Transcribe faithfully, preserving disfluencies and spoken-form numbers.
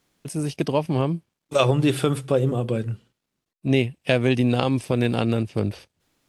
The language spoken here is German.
als sie sich getroffen haben? Warum die fünf bei ihm arbeiten? Nee, er will die Namen von den anderen fünf.